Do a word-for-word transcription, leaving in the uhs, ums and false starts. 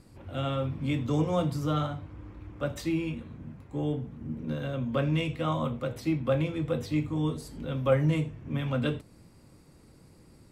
ये दोनों अज्जा पथरी को बनने का और पथरी बनी हुई पथरी को बढ़ने में मदद